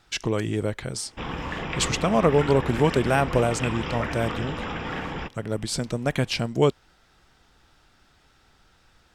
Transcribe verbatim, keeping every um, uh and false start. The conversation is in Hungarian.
iskolai évekhez. És most nem arra gondolok, hogy volt egy lámpaláz nevű tantárgyunk, legalábbis szerintem neked sem volt.